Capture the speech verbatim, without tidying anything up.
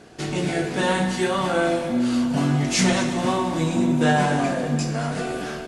In your backyard, on your trampoline that night.